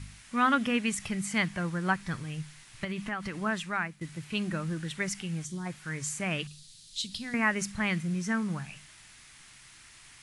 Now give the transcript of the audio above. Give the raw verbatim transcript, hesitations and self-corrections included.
Ronald gave his consent, though reluctantly, but he felt it was right that the Fingo, who was risking his life for his sake, should carry out his plans in his own way.